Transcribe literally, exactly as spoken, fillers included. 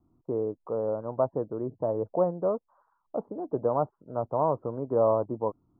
que con un pase de turista hay descuentos, o si no, te tomás, nos tomamos un micro tipo